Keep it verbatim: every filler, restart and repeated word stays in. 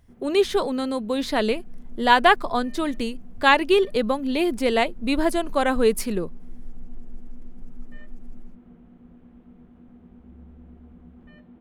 ঊনিশশো ঊননব্বই সালে লাদাখ অঞ্চলটি কার্গিল এবং লেহ জেলায় বিভাজন করা হয়েছিল।